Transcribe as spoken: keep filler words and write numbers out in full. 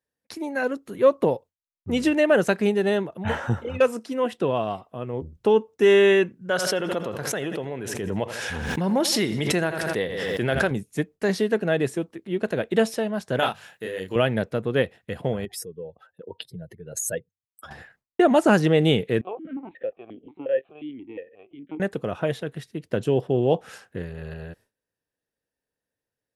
気になるとよと、にじゅうねんまえの作品でね、ま、も映画好きの人は、あの、通ってらっしゃる方はたくさんいると思うんですけれども、はい。ま、もし見てなくて、で、中身絶対知りたくないですよっていう方がいらっしゃいましたら、ええ、ご覧になった後で、え、本エピソードをお聞きになってください。はい。ではまず初めに、え、どんな本かっていうのをおさらいする意味で、え、インターネットから拝借してきた情報を、ええ